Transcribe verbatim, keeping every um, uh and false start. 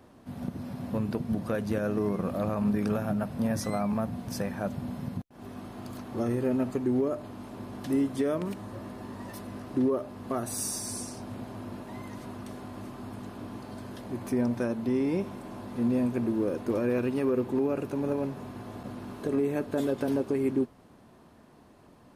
untuk buka jalur. Alhamdulillah anaknya selamat, sehat. Lahir anak kedua di jam dua pas. Itu yang tadi, ini yang kedua. Tuh ari-arinya baru keluar teman-teman. Terlihat tanda-tanda kehidupan.